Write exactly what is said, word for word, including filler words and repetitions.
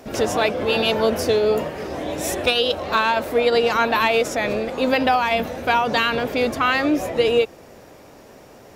Just like being able to skate uh, freely on the ice, and even though I fell down a few times, the